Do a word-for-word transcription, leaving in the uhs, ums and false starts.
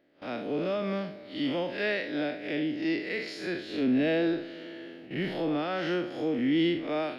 un bonhomme qui vantait la qualité exceptionnelle du fromage produit par